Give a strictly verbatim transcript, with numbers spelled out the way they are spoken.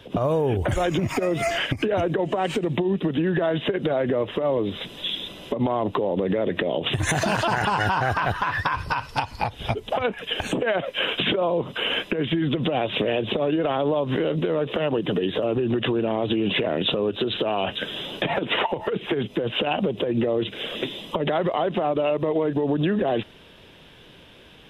Oh. And I just goes, yeah, I go back to the booth with you guys sitting there. I go, fellas, my mom called. I got to go. But, yeah, so yeah, she's the best, man. So, you know, I love, they're like family to me. So, I mean, between Ozzy and Sharon. So, it's just, uh, as far as this, the Sabbath thing goes, like, I, I found out about, like, well, when you guys